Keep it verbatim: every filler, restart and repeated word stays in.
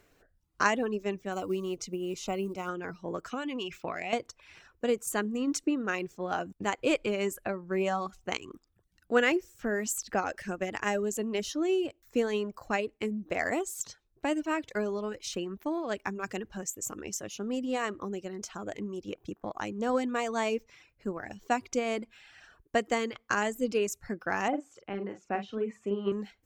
I don't even feel that we need to be shutting down our whole economy for it, but it's something to be mindful of, that it is a real thing. When I first got COVID, I was initially feeling quite embarrassed by the fact, or a little bit shameful. Like, I'm not going to post this on my social media. I'm only going to tell the immediate people I know in my life who were affected. But then as the days progressed, and especially seeing